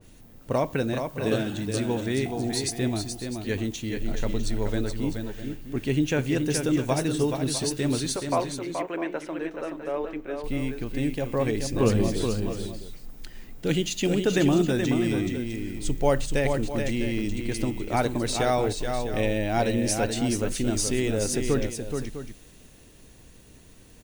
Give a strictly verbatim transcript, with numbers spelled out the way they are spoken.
própria, né, própria de, de desenvolver um sistema que a gente acabou desenvolvendo aqui, porque a gente já via testando vários outros sistemas. Isso eu falo de implementação dentro da, da outra empresa que, que eu tenho, que é a ProRace. Né? Então a gente tinha muita demanda de, de suporte técnico, de, de questão área comercial, é, área administrativa, financeira, setor de...